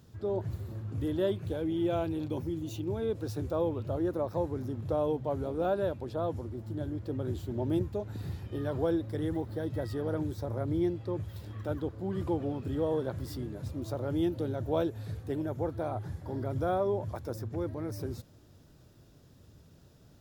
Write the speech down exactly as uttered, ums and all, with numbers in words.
De ley que había en el dos mil diecinueve presentado, había trabajado por el diputado Pablo Abdala, apoyado por Cristina Lüstenberg en su momento, en la cual creemos que hay que llevar a un cerramiento tanto público como privado de las piscinas, un cerramiento en la cual tenga una puerta con candado, hasta se puede poner sensor.